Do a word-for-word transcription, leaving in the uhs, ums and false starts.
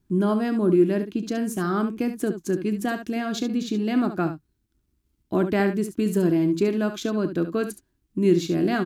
नवें modular kitchen सामकें चकचकीत जातलें अशें दिशिल्लें म्हाका. ओट्यार दिसपी झऱ्यांचेर लक्ष वतकच निरशेलें हांव.